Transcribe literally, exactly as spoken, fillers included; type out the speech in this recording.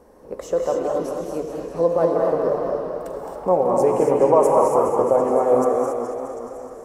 якщо там якісь такі глобальні проблеми. Ну, за якими до вас просто питання має